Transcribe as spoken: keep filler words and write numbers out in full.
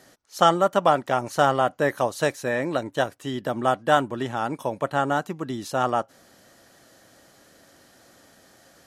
ศาลรัฐบาลกลางสหรัฐได้เข้าแทรกแซงหลังจากที่ดำรัสด้านบริหารของประธานาธิบดีสหรัฐ